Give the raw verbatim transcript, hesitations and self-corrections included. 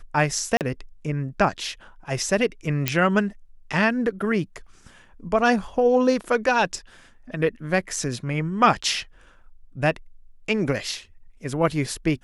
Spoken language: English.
I said it in Dutch, I said it in German and Greek, but I wholly forgot, and it vexes me much, that English is what you speak